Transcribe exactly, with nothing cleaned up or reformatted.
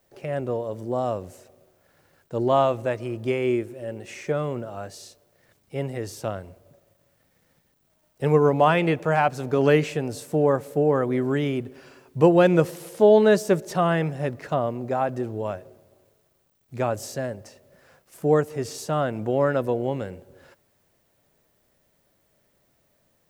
candle of love, the love that he gave and shown us in his Son. And we're reminded perhaps of Galatians four four. We read, "But when the fullness of time had come, God did what? God sent forth his Son, born of a woman."